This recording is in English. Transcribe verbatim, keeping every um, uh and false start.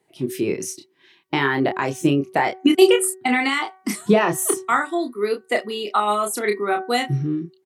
confused. And I think that... You think it's internet? Yes. Our whole group that we all sort of grew up with, mm-hmm.